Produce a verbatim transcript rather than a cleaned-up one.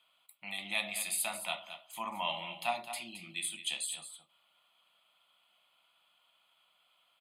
Negli anni sessanta formò un tag team di successo.